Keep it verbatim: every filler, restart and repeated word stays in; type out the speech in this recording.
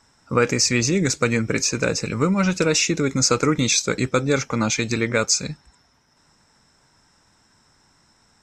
В этой связи, господин Председатель, вы можете рассчитывать на сотрудничество и поддержку нашей делегации.